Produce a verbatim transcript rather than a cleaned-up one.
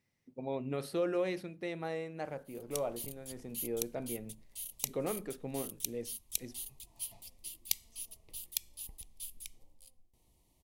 Como no solo es un tema de narrativas globales, sino en el sentido de también económicos, como les, es